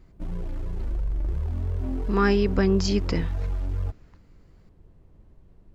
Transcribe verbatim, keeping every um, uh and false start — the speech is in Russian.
мои бандиты